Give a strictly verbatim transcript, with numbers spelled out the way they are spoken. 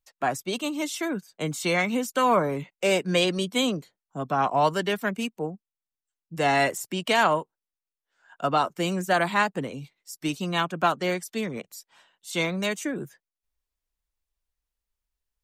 by speaking his truth and sharing his story, it made me think about all the different people that speak out about things that are happening, speaking out about their experience, sharing their truth.